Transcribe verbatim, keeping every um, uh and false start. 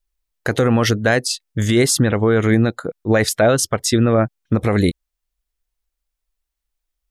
который может дать весь мировой рынок лайфстайла спортивного направления.